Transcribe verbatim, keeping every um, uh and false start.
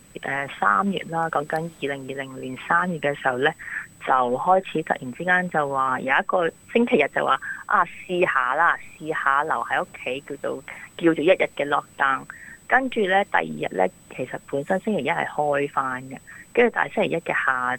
誒三月啦，講緊二零二零年三月嘅時候咧，就開始突然之間就話有一個星期日就話啊試下啦，試下留喺屋企叫做叫做一日嘅 lockdown。跟住咧第二日咧，其實本身星期一係開翻嘅，跟住但係星期一嘅下